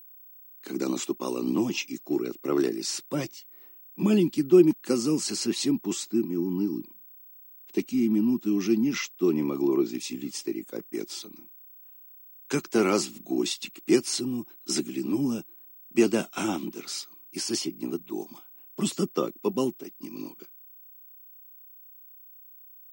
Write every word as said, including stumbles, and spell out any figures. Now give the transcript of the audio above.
Когда наступала ночь и куры отправлялись спать, маленький домик казался совсем пустым и унылым. В такие минуты уже ничто не могло развеселить старика Петсона. Как-то раз в гости к Петсону заглянула Беда Андерсон из соседнего дома. Просто так, поболтать немного.